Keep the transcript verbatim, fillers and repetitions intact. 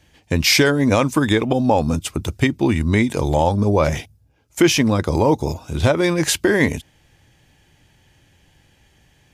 and sharing unforgettable moments with the people you meet along the way. Fishing like a local is having an experience